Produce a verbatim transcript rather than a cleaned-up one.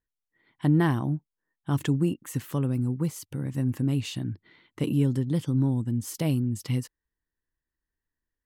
And now, after weeks of following a whisper of information that yielded little more than stains to his